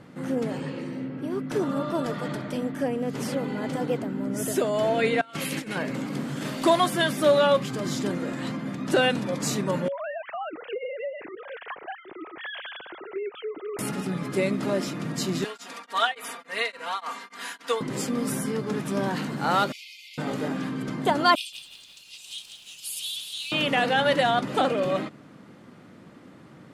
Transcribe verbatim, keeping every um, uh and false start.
よくのこのこと展開の地をまたげたものだ。そうイラつくなよ。この戦争が起きた時点で天も地ももつかずに天界人の地上地も大差ねえな。どっちもすよこれさあだ黙りいい眺めであったろ。